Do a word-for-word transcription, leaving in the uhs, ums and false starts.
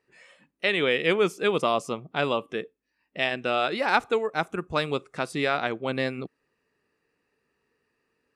Anyway, it was it was awesome. I loved it. And uh, yeah, after after playing with Kazuya, I went in